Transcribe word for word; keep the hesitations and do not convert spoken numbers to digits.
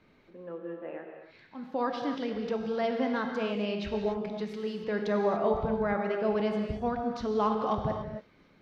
even know they're there. Unfortunately, we don't live in that day and age where one can just leave their door open wherever they go. It is important to lock up at